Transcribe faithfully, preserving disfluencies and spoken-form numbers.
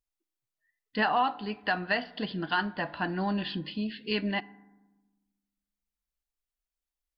Der Ort liegt am westlichen Rand der Pannonischen Tiefebene